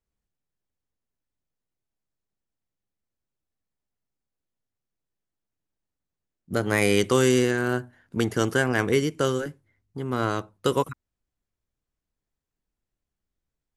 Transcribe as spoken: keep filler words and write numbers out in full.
Đợt này tôi ờ, bình thường tôi đang làm editor ấy, nhưng mà tôi có